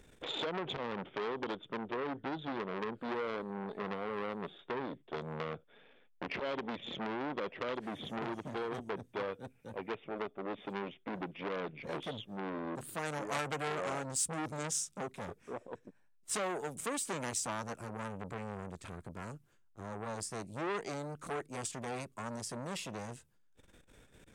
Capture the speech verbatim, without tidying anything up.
Summertime, Phil, but it's been very busy in Olympia and, and all around the state. And uh, we try to be smooth. I try to be smooth, Phil, but uh, I guess we'll let the listeners be the judge of okay. smooth. The final yeah. arbiter on smoothness? Okay. So first thing I saw that I wanted to bring you on to talk about uh, was that you were in court yesterday on this initiative